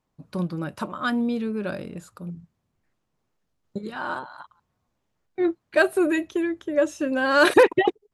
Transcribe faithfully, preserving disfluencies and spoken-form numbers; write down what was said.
ほとんどない。たまに見るぐらいですかね。いやー、復活できる気がしない。